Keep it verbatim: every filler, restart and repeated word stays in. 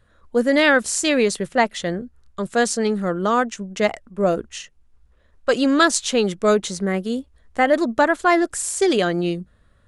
with an air of serious reflection, unfastening her large jet brooch. "But you must change brooches, Maggie. That little butterfly looks silly on you."